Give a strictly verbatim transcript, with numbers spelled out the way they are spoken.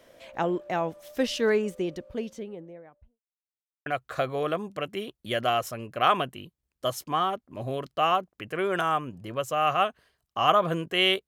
Our, our fisheries, they're depleting and they're our... खगोलं प्रति यदा संक्रामति तस्मात् मुहूर्तात् पितॄणां दिवसाः आरभन्ते